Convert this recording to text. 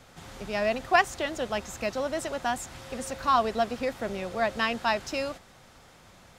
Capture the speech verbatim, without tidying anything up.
If you have any questions or would like to schedule a visit with us, give us a call. We'd love to hear from you. We're at nine five two,